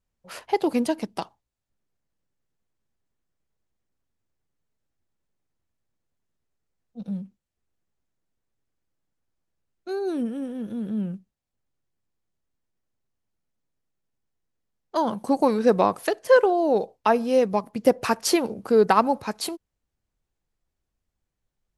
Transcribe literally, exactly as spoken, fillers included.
해도 괜찮겠다. 응, 응. 응, 응, 응, 응, 응. 어, 그거 요새 막 세트로 아예 막 밑에 받침, 그 나무 받침